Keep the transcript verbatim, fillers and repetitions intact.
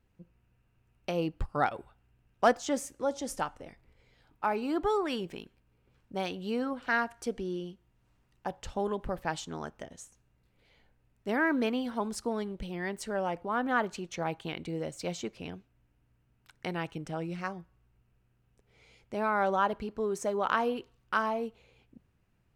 a pro? Let's just let's just stop there. Are you believing that you have to be a total professional at this? There are many homeschooling parents who are like, well, I'm not a teacher. I can't do this. Yes, you can. And I can tell you how. There are a lot of people who say, well, I I